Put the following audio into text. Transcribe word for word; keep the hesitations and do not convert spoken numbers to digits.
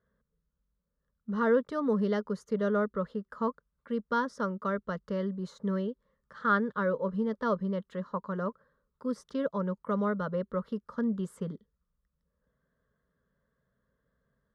ভাৰতীয় মহিলা কুস্তি দলৰ প্ৰশিক্ষক কৃপা শংকৰ পটেল বিষ্ণোই খান আৰু অভিনেতা অভিনেত্ৰীসকলক কুস্তিৰ অনুক্ৰমৰ বাবে প্ৰশিক্ষণ দিছিল।